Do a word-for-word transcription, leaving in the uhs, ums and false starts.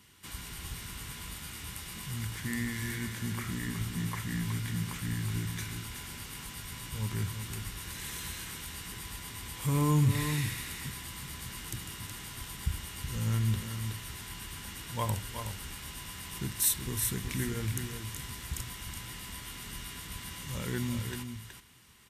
Increase it, increase it, increase it, increase it. Okay. Um, and, and wow, wow, fits perfectly well. I didn't, I didn't